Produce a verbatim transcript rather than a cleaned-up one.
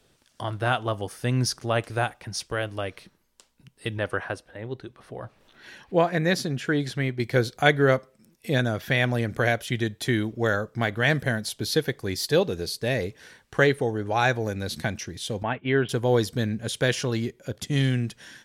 on that level, things like that can spread like it never has been able to before. Well, and this intrigues me because I grew up in a family, and perhaps you did too, where my grandparents specifically, still to this day, pray for revival in this country. So my ears have always been especially attuned